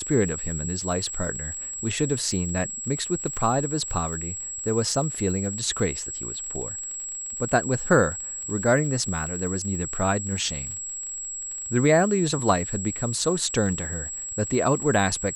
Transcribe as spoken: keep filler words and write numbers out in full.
spirit of him and his life's partner, we should have seen that, mixed with the pride of his poverty, there was some feeling of disgrace that he was poor, but that with her, regarding this matter, there was neither pride nor shame. The realities of life had become so stern to her that the outward aspect